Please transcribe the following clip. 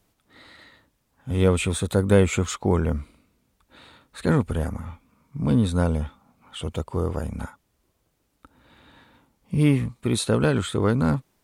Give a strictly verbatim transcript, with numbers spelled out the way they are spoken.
Я учился тогда еще в школе. Скажу прямо, мы не знали, что такое война. И представляли, что война